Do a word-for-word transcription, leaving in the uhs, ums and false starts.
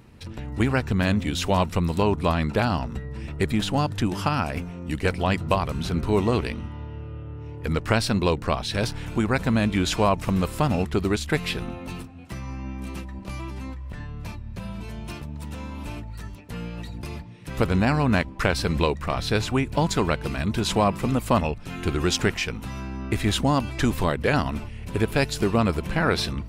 We recommend you swab from the load line down. If you swab too high, you get light bottoms and poor loading. In the press and blow process, we recommend you swab from the funnel to the restriction. For the narrow neck press and blow process, we also recommend to swab from the funnel to the restriction. If you swab too far down, it affects the run of the parison